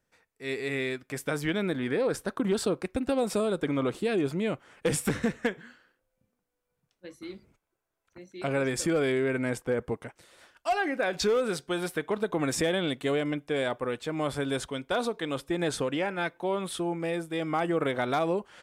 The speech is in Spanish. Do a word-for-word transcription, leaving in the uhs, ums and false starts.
eh, eh, que estás viendo en el video. Está curioso. ¿Qué tanto ha avanzado la tecnología? Dios mío. Este... Pues sí. sí, sí Agradecido justo. de vivir en esta época. Hola, ¿qué tal, chicos? Después de este corte comercial en el que obviamente aprovechemos el descuentazo que nos tiene Soriana con su mes de mayo regalado,